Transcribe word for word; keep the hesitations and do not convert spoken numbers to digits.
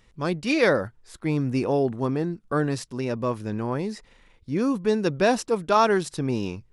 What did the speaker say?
"My dear," screamed the old woman, earnestly above the noise, "you've been the best of daughters to me.